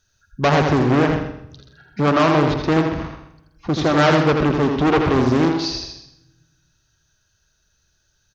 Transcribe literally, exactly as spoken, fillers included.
Barra T V, Jornal Novo Tempo, funcionários da Prefeitura presentes.